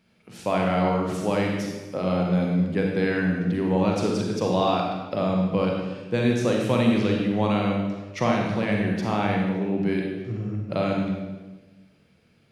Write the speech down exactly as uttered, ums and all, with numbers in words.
five-hour flight uh, and then get there and deal with all that. So it's, it's a lot. Um, but then it's like funny because like you want to try and plan your time a little bit. Mm-hmm. Um,